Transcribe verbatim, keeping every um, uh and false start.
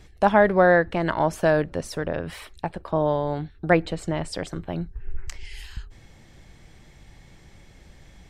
the hard work and also the sort of ethical righteousness or something.